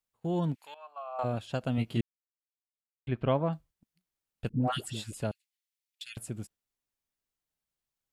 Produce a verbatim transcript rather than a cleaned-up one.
Хун, кола, ще там якісь. Літрова? п'ятнадцять шістдесят.